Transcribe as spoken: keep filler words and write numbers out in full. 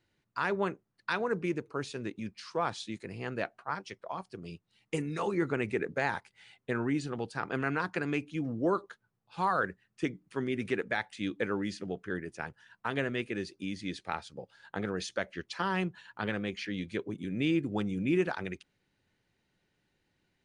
I want I want to be the person that you trust so you can hand that project off to me and know you're going to get it back in a reasonable time. And I'm not going to make you work hard to for me to get it back to you at a reasonable period of time. I'm going to make it as easy as possible. I'm going to respect your time. I'm going to make sure you get what you need when you need it. I'm going to